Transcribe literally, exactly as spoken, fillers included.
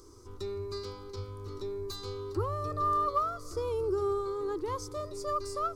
When I was single, I dressed in silk so